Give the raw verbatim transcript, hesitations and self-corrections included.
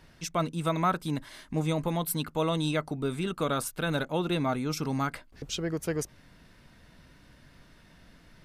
Hiszpan Iwan Martin, mówią pomocnik Polonii Jakub Wilk oraz trener Odry Mariusz Rumak. W przebiegu całego